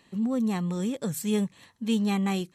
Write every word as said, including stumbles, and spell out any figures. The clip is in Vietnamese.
mua nhà mới ở riêng vì nhà này